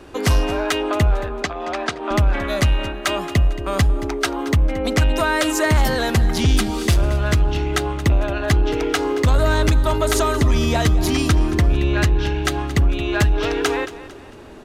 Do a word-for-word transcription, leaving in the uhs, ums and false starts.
Son real G.